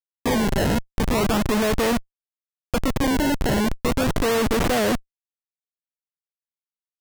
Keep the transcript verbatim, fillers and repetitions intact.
Hold on to her.